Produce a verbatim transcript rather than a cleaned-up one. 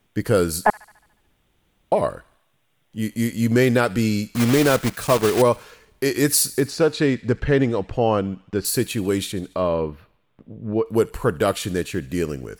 because you are you, you you may not be you may not be covered. Well, it, it's it's such a depending upon the situation of what what production that you're dealing with.